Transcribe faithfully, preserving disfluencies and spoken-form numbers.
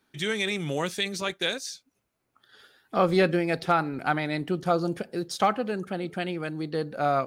You doing any more things like this? Oh, we are doing a ton. I mean, in two thousand, it started in twenty twenty when we did uh,